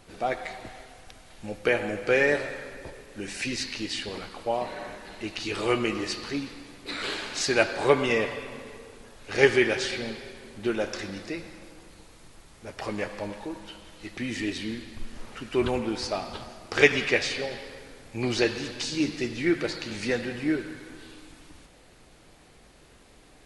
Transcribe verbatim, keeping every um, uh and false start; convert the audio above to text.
Pâques, mon Père, mon Père, le Fils qui est sur la croix et qui remet l'Esprit, c'est la première révélation de la Trinité, la première Pentecôte. Et puis Jésus, tout au long de sa prédication, nous a dit qui était Dieu parce qu'il vient de Dieu.